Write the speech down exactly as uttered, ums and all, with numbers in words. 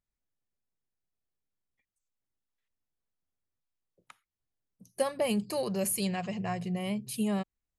Também, tudo assim, na verdade, né? Tinha